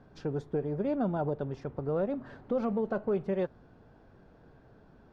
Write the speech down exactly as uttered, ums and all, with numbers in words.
В истории время, мы об этом еще поговорим, тоже был такой интерес.